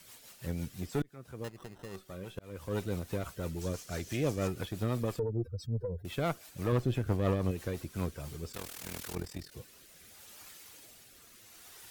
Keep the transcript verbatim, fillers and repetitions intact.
הם ניסו לקנות חברה בשם קורספייר, שהיה לה יכולת לנצח תעבורת איי פי, אבל השלטונות בארצות הברית חסמו את הרכישה, הם לא רצו שחברה לא אמריקאית תקנו אותה, ובסוף הם יקראו לסיסקו.